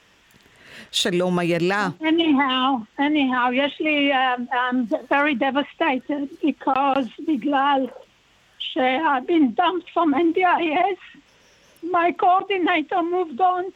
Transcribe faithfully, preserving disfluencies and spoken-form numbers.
שלום איילה. Anyhow, anyhow, יש לי, um, I'm very devastated because בגלל ש- I've been dumped from N D I S. My coordinator moved on